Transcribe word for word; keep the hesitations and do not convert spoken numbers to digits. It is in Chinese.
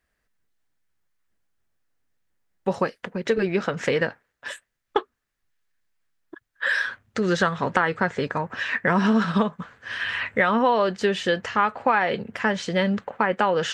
不会不会，这个鱼很肥的，肚子上好大一块肥膏，然后然后就是它快看时间快到的时